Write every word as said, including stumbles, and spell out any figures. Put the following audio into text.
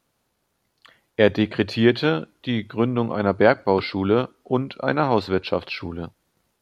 Er dekretierte die Gründung einer Bergbauschule und einer Hauswirtschaftsschule.